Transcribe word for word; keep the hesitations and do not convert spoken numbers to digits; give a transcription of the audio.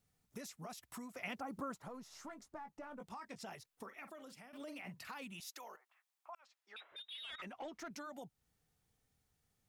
This rust-proof anti-burst hose shrinks back down to pocket size for effortless handling and tidy storage. Plus, you're an ultra-durable